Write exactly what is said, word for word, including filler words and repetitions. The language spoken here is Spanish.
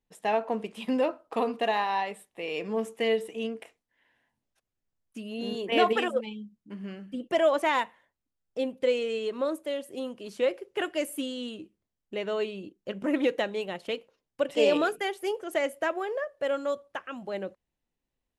estaba compitiendo contra este Monsters inc Sí, de no, pero Disney. Ujú. sí, pero, o sea, entre Monsters inc y Shrek, creo que sí le doy el premio también a Shrek, porque Sí, Monsters inc, o sea, está buena, pero no tan bueno.